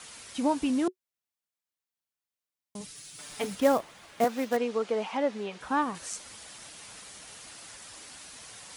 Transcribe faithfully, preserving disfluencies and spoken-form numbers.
She won't be new and guilt. Everybody will get ahead of me in class.